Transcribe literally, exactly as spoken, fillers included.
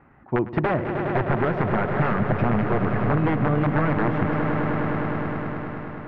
Quote today at Progressive dot com to join over twenty-eight million drivers.